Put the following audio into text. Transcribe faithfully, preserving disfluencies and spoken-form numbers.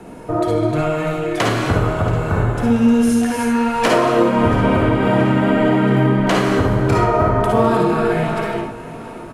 Tonight, tonight, to the sky. Twilight.